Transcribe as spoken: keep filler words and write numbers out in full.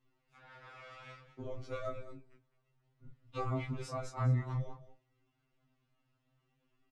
Und ähm, dann habe ich mir das alles angeguckt.